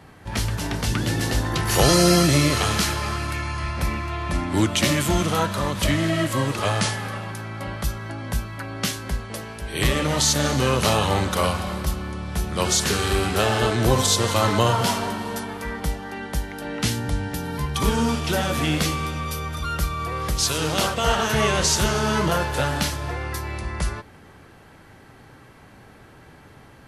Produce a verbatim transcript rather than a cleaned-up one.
On ira où tu voudras quand tu voudras, et l'on s'aimera encore lorsque l'amour sera mort. Toute la vie sera pareille à ce matin.